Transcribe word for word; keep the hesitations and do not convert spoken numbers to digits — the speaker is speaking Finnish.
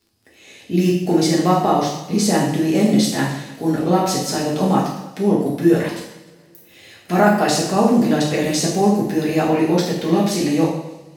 Liikkumisen vapaus lisääntyi ennestään, kun lapset saivat omat polkupyörät. Varakkaissa kaupunkilaisperheissä polkupyöriä oli ostettu lapsille jo